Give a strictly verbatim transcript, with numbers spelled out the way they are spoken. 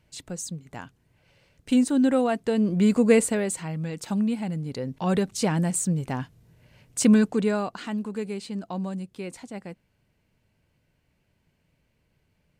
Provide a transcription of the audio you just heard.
싶었습니다. 빈손으로 왔던 미국에서의 삶을 정리하는 일은 어렵지 않았습니다. 짐을 꾸려 한국에 계신 어머니께 찾아갔